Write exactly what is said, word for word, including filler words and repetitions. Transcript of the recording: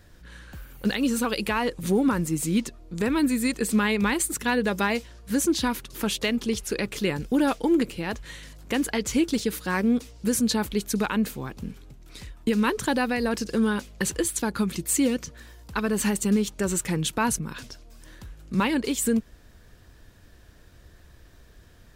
Und eigentlich ist es auch egal, wo man sie sieht. Wenn man sie sieht, ist Mai meistens gerade dabei, Wissenschaft verständlich zu erklären oder umgekehrt, ganz alltägliche Fragen wissenschaftlich zu beantworten. Ihr Mantra dabei lautet immer, es ist zwar kompliziert, aber das heißt ja nicht, dass es keinen Spaß macht. Mai und ich sind